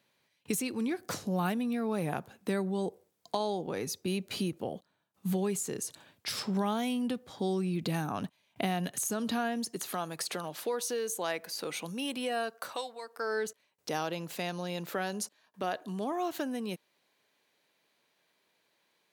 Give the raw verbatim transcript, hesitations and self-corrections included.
You see, when you're climbing your way up, there will always be people, voices, trying to pull you down. And sometimes it's from external forces like social media, coworkers, doubting family and friends, but more often than you